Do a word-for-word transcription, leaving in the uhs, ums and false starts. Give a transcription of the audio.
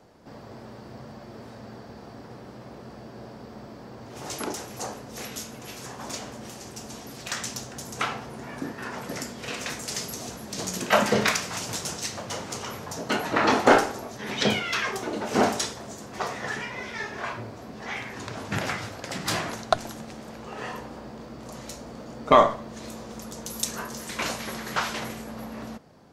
Carl.